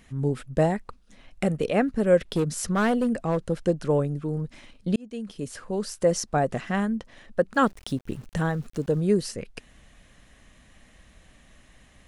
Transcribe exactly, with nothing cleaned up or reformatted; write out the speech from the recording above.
moved back, and the emperor came smiling out of the drawing room, leading his hostess by the hand, but not keeping time to the music.